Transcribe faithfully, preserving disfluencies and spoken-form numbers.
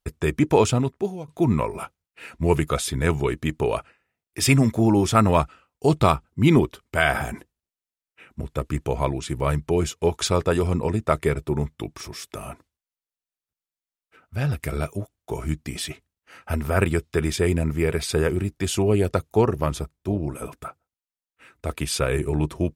ettei Pipo osannut puhua kunnolla. Muovikassi neuvoi Pipoa. Sinun kuuluu sanoa, ota minut päähän. Mutta Pipo halusi vain pois oksalta, johon oli takertunut tupsustaan. Välkällä ukko hytisi. Hän värjötteli seinän vieressä ja yritti suojata korvansa tuulelta. Takissa ei ollut huppu.